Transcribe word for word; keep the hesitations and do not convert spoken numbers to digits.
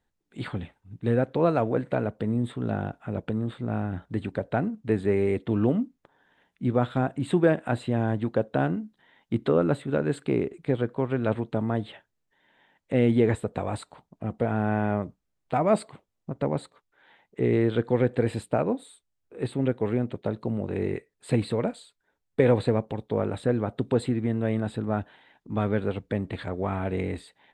híjole, le da toda la vuelta a la península, a la península de Yucatán, desde Tulum, y baja y sube hacia Yucatán y todas las ciudades que, que recorre la ruta Maya. Eh, llega hasta Tabasco, a, a Tabasco, a Tabasco. Eh, recorre tres estados, es un recorrido en total como de seis horas, pero se va por toda la selva. Tú puedes ir viendo ahí en la selva, va a haber de repente jaguares,